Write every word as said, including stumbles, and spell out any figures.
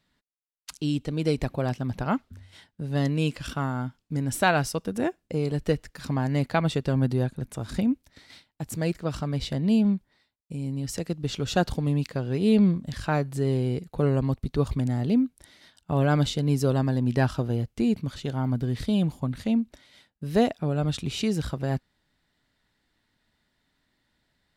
היא תמיד הייתה קולעת למטרה, ואני ככה מנסה לעשות את זה, לתת ככה מענה כמה שיותר מדויק לצרכים. עצמאית כבר חמש שנים, אני עוסקת בשלושה תחומים עיקריים, אחד זה כל עולמות פיתוח מנהלים, העולם השני זה עולם הלמידה החווייתית, מכשירה מדריכים, חונכים, והעולם השלישי זה חוויית